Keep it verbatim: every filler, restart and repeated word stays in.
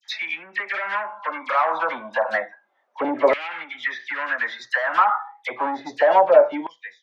si integrano con i browser internet, con i programmi di gestione del sistema e con il sistema operativo stesso.